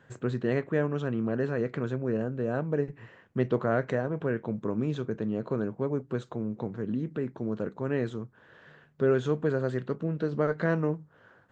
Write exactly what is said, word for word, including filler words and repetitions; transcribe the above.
pero si tenía que cuidar unos animales, sabía que no se murieran de hambre, me tocaba quedarme por el compromiso que tenía con el juego y pues con, con Felipe y como tal con eso. Pero eso pues hasta cierto punto es bacano